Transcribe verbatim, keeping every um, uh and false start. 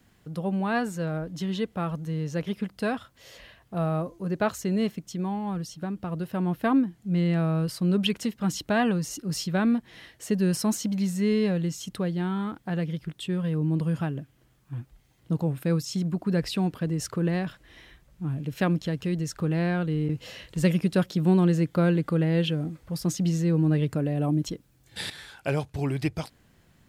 drômoise euh, dirigée par des agriculteurs. Euh, au départ, c'est né effectivement le CIVAM par deux fermes en ferme, mais euh, son objectif principal au, au CIVAM, c'est de sensibiliser les citoyens à l'agriculture et au monde rural. Ouais. Donc on fait aussi beaucoup d'actions auprès des scolaires, ouais, les fermes qui accueillent des scolaires, les, les agriculteurs qui vont dans les écoles, les collèges, pour sensibiliser au monde agricole et à leur métier. Alors pour le département